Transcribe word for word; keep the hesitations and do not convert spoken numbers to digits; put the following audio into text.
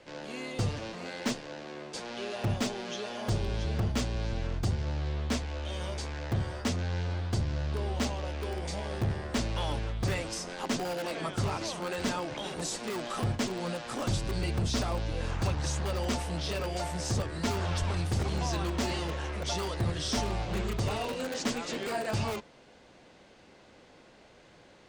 Like my clock's running out, and still come through in a clutch to make them shout. Wipe the sweater off and jet off and something new. Twenty frames in the wheel, and Jordan on the shoe. When you ball in the street, you gotta hope.